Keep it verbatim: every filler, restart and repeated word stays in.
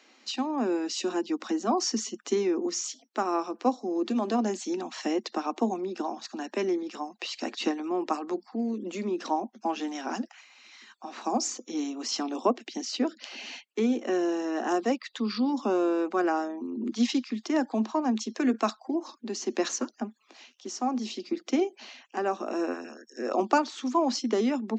Heu, sur Radio Présence, c'était aussi par rapport aux demandeurs d'asile, en fait, par rapport aux migrants, ce qu'on appelle les migrants, puisqu'actuellement on parle beaucoup du migrant en général, en France et aussi en Europe, bien sûr, et heu, avec toujours, heu, voilà, une difficulté à comprendre un petit peu le parcours de ces personnes qui sont en difficulté. Alors, heu, on parle souvent aussi d'ailleurs